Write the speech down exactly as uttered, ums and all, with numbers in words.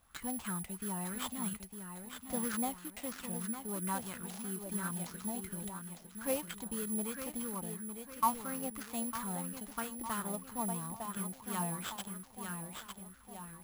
to encounter the Irish knight. Till his nephew Tristram, who had not yet received the honours of knighthood, craved to be admitted to the order, offering at the same time to fight the Battle of Cornwall against the Irish.